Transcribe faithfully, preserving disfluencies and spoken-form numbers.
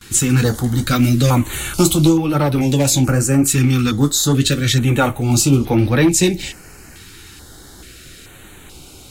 în Republica Moldova. În studioul Radio Moldova sunt prezenți Emil Guțu, vicepreședinte al Consiliului Concurenței.